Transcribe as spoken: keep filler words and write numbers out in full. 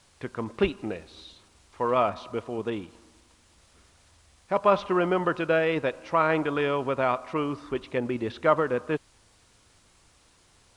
to completeness for us before Thee. Help us to remember today that trying to live without truth which can be discovered at this